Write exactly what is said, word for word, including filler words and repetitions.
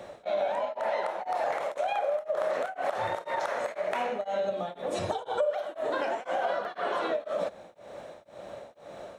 I love the microphone.